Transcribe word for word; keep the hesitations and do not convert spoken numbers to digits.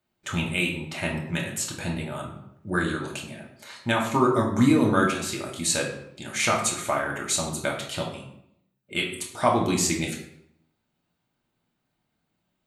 between eight and ten minutes, depending on where you're looking at. Now, for a real emergency, like you said, you know, shots are fired or someone's about to kill me, it's probably significant.